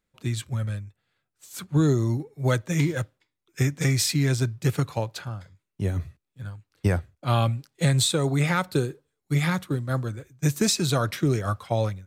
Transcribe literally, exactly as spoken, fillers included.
these women through what they, uh, they they see as a difficult time. Yeah. You know? Yeah. Um, and so we have to we have to remember that this, this is our truly our calling.